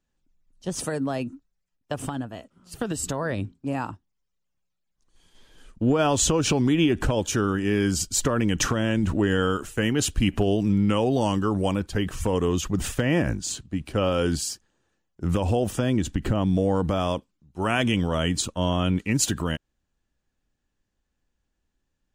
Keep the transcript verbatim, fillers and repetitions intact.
Just for, like, the fun of it. Just for the story. Yeah. Well, social media culture is starting a trend where famous people no longer want to take photos with fans because the whole thing has become more about bragging rights on Instagram.